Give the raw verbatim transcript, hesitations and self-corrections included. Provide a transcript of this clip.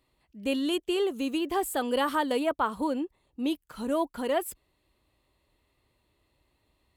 दिल्लीतील विविध संग्रहालयं पाहून मी खरोखरच